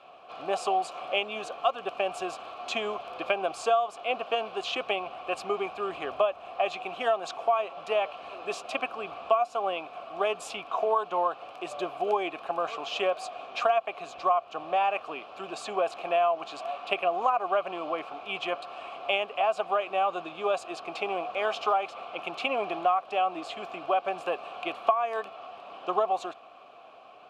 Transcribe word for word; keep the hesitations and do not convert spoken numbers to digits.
missiles and use other defenses to defend themselves and defend the shipping that's moving through here. But as you can hear on this quiet deck, this typically bustling Red Sea corridor is devoid of commercial ships. Traffic has dropped dramatically through the Suez Canal, which has taken a lot of revenue away from Egypt. And as of right now, the U S is continuing airstrikes and continuing to knock down these Houthi weapons that get fired. The rebels are